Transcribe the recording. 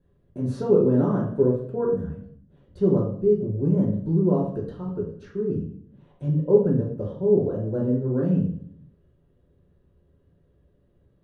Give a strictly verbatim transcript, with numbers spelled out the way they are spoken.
And so it went on for a fortnight, till a big wind blew off the top of the tree and opened up the hole and let in the rain.